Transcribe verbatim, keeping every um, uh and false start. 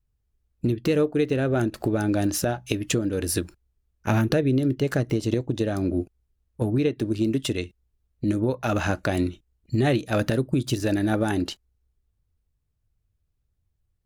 nibiteraho kureetera abantu kubanganisa ebicondorezibwa. Abantu abaine emiteekateekero y'okugira ngu obwire tibuhindukire nibo abahakani nari abatarikwikiririzana n'abandi.